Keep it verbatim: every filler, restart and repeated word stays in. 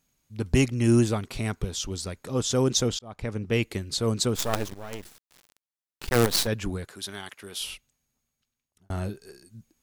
the big news on campus was like, oh, so-and-so saw Kevin Bacon, so-and-so saw his wife, Kara Sedgwick, who's an actress. Uh,